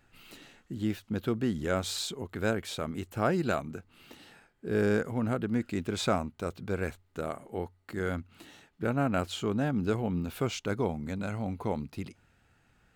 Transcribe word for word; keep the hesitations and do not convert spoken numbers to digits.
gift med Tobias och verksam i Thailand. Hon hade mycket intressant att berätta och bland annat så nämnde hon första gången när hon kom till